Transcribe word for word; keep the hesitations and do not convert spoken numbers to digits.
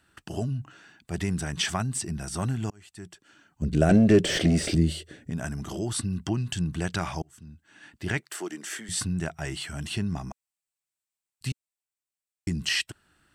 Sprung, bei dem sein Schwanz in der Sonne leuchtet und landet schließlich in einem großen, bunten Blätterhaufen direkt vor den Füßen der Eichhörnchen-Mama. Die